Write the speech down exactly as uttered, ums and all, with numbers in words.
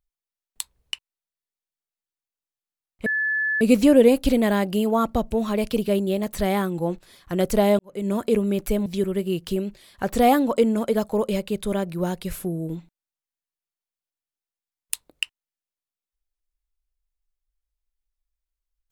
Gĩthiũrũrĩ kĩrĩ na rangi wa purple harĩa kĩrigainie na triangle, na triangle ĩno ĩrũmĩte gĩthiũrũrĩ gĩkĩ. Triangle ĩno ĩgakorwo ĩhakĩtwo rangi wa kĩbuu.